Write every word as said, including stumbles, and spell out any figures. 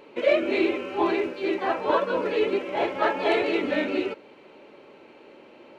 Rimmi, pulci, capoto, rimmi, e fratelli nemi.